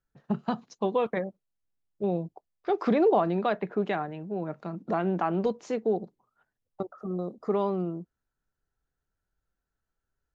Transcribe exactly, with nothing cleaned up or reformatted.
저걸 배워. 어, 그냥 그리는 거 아닌가 했더니 그게 아니고 약간 난, 난도 치고 그, 그런